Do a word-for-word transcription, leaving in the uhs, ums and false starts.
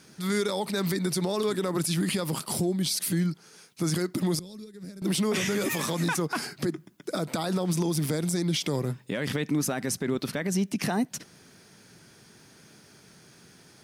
würde angenehm finden zum Anschauen, aber es ist wirklich einfach ein komisches Gefühl, dass ich jemanden muss anschauen während dem Schnurren. Und einfach kann ich so teilnahmslos im Fernsehen starren. Ja, ich würde nur sagen, es beruht auf Gegenseitigkeit.